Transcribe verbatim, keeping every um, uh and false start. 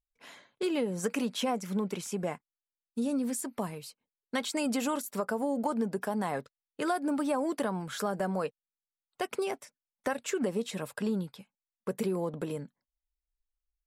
Или закричать внутрь себя. Я не высыпаюсь. Ночные дежурства кого угодно доконают. И ладно бы я утром шла домой. Так нет, торчу до вечера в клинике. Патриот, блин.